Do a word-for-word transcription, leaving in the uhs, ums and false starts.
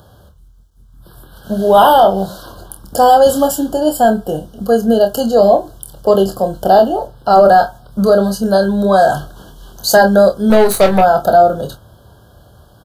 ¡Wow! Cada vez más interesante. Pues mira que yo, por el contrario, ahora duermo sin almohada. O sea, no, no uso almohada para dormir.